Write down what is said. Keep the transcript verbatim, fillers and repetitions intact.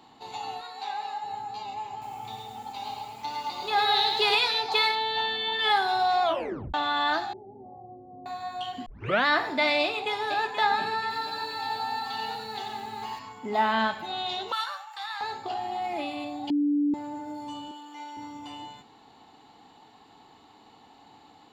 ra đây đưa ta lạc bắc quê.